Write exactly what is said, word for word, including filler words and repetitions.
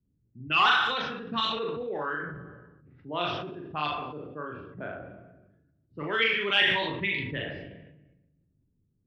Not flush with the top of the board, flush with the top of the first pedal. So we're going to do what I call the pinky test.